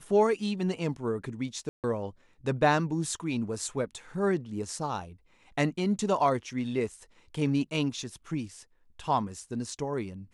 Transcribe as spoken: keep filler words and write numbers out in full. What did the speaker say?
Before even the emperor could reach the girl, the bamboo screen was swept hurriedly aside, and into the archery lith came the anxious priest, Thomas the Nestorian,